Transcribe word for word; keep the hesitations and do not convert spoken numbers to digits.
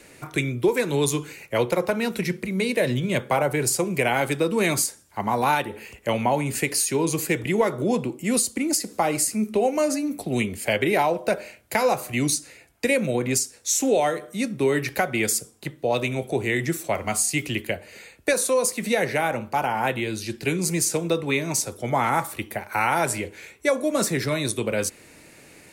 endovenoso é o tratamento de primeira linha para a versão grave da doença. A malária é um mal infeccioso febril agudo e os principais sintomas incluem febre alta, calafrios, tremores, suor e dor de cabeça, que podem ocorrer de forma cíclica. Pessoas que viajaram para áreas de transmissão da doença, como a África, a Ásia e algumas regiões do Brasil,